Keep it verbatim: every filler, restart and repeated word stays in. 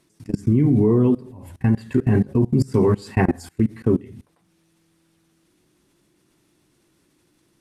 this new world of end-to-end open source hands-free coding.